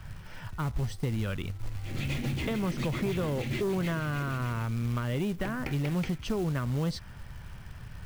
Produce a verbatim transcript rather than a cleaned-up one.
a posteriori. Hemos cogido una maderita y le hemos hecho una muesca